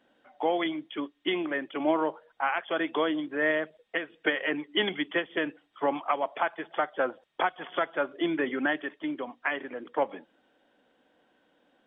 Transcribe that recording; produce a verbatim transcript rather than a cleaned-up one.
going to England tomorrow are actually going there as per an invitation from our party structures, party structures in the United Kingdom, Ireland province.